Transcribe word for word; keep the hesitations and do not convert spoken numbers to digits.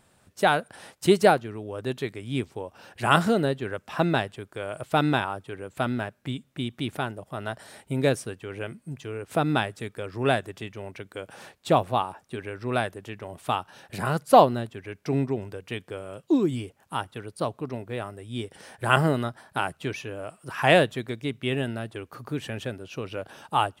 价结价就是我的这个衣服，然后呢就是拍卖这个贩卖啊，就是贩卖必必必犯的话呢，应该是就是就是贩卖这个如来的这种这个教法，就是如来的这种法，然后造呢就是种种的这个恶业啊，就是造各种各样的业，然后呢啊就是还要这个给别人呢就是口口声声的说是啊